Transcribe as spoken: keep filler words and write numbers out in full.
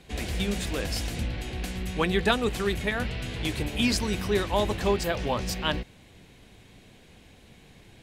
A huge list. When you're done with the repair, you can easily clear all the codes at once on